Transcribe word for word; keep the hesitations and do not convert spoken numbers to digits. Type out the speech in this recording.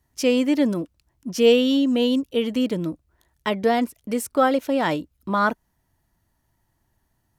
ചെയ്തിരുന്നു. JEE main എഴുതിയിരുന്നു. Advance disqualify ആയി. മാർക്ക്